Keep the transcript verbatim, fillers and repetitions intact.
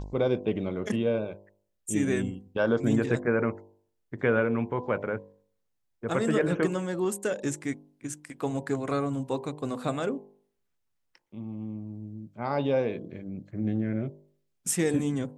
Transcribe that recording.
pura de tecnología sí, y de ya los niños ninja. se quedaron, se quedaron un poco atrás. Y A mí aparte no- ya les lo que no me gusta es que, es que como que borraron un poco a Konohamaru. Mm, ah, ya el, el- el niño, ¿no? Sí, el Sí, niño.